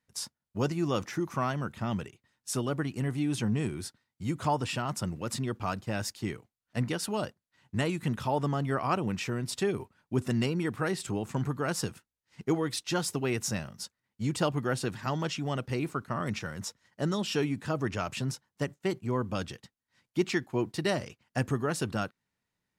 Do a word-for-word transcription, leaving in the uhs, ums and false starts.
Whether you love true crime or comedy, celebrity interviews or news, you call the shots on what's in your podcast queue. And guess what? Now you can call them on your auto insurance too, with the Name Your Price tool from Progressive. It works just the way it sounds. You tell Progressive how much you want to pay for car insurance, and they'll show you coverage options that fit your budget. Get your quote today at Progressive dot com.